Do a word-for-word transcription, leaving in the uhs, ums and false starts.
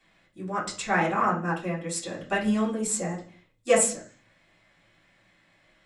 You want to try it on, Matvey understood, but he only said, "Yes, sir."